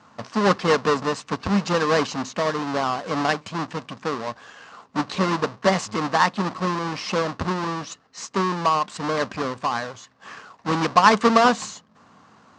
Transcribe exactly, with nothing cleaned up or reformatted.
a floor care business for three generations starting uh, in nineteen fifty-four. We carry the best in vacuum cleaners, shampoos, steam mops, and air purifiers. When you buy from us,